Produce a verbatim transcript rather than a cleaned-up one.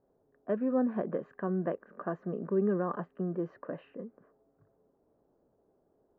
Everyone had that scumbag classmate going around asking these questions.